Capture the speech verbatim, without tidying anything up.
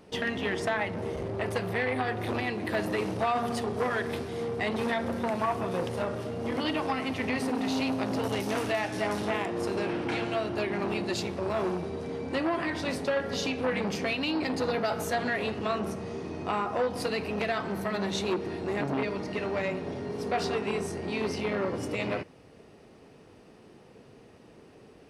Turn to your side. That's a very hard command because they love to work and you have to pull them off of it. So you really don't want to introduce them to sheep until they know that down pat, so that you know that they're going to leave the sheep alone. They won't actually start the sheep herding training until they're about seven or eight months uh, old, so they can get out in front of the sheep. They have to be able to get away, especially these ewes here will stand up.